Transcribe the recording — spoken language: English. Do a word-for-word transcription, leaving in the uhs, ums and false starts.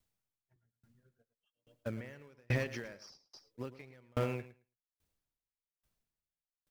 A man with a headdress, looking among